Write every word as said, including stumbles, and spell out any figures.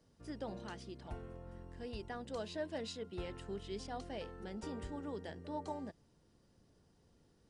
自动化系统，可以当作身份识别、储值消费、门禁出入等多功能。